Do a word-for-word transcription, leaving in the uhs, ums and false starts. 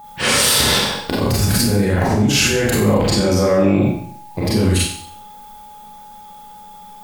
ob das dann eher komisch wirkt oder ob die dann sagen, ob die wirklich